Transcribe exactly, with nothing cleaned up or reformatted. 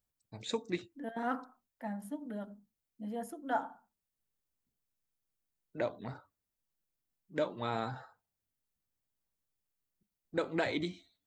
Cảm xúc đi. Được, cảm xúc được. Được chưa? Xúc động. Động à? Động à? Động đậy đi.